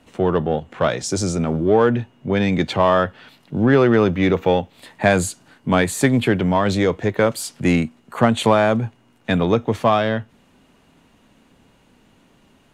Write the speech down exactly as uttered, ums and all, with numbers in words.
affordable price. This is an award-winning guitar, really, really beautiful. Has my signature DiMarzio pickups, the Crunch Lab and the Liquefier.